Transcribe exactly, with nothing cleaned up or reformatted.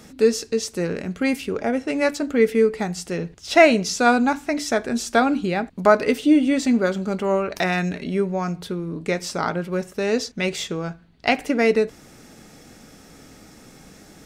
This is still in preview. Everything that's in preview can still change, so nothing's set in stone here. But if you're using version control and you want to get started with this, make sure activate it.